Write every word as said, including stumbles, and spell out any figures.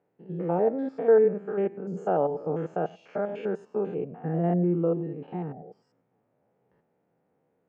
The adversary freed themselves over such treacherous footing, and then reloaded the camels.